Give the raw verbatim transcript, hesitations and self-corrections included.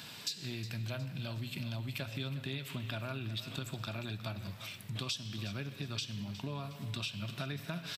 Eh, tendrán la ubic- en la ubicación de Fuencarral, el distrito de Fuencarral El Pardo, dos en Villaverde, dos en Moncloa, dos en Hortaleza.